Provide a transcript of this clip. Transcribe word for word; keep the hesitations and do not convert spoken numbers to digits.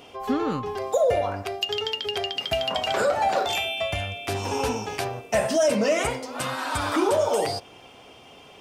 Hmm. Oh. A playmate?